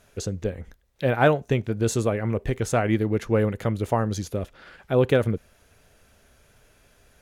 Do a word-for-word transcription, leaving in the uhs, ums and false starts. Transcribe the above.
thing. And I don't think that this is like, I'm going to pick a side either which way when it comes to pharmacy stuff. I look at it from the